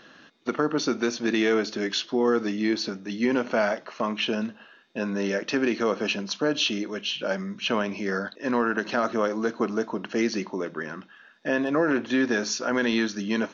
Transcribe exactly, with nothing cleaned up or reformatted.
The purpose of this video is to explore the use of the UNIFAC function in the activity coefficient spreadsheet, which I'm showing here, in order to calculate liquid-liquid phase equilibrium. And in order to do this, I'm going to use the UNIFAC